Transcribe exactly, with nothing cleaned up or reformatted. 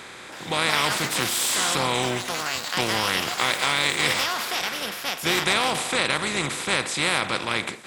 My outfits are so boring. I, I, they, they all fit. Everything fits, yeah, but like,